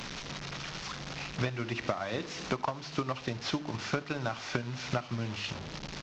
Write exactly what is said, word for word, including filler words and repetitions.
Wenn du dich beeilst, bekommst du noch den Zug um Viertel nach fünf nach München.